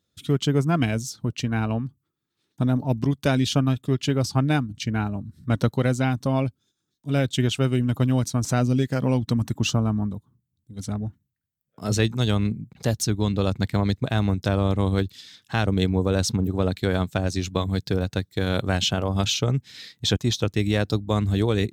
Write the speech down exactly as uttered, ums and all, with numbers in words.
költség az nem ez, hogy csinálom, hanem a brutálisan nagy költség az, ha nem csinálom. Mert akkor ezáltal a lehetséges vevőimnek a nyolcvan százalékáról automatikusan lemondok. Igazából. Az egy nagyon tetsző gondolat nekem, amit elmondtál arról, hogy három év múlva lesz mondjuk valaki olyan fázisban, hogy tőletek vásárolhasson, és a ti stratégiátokban, ha jól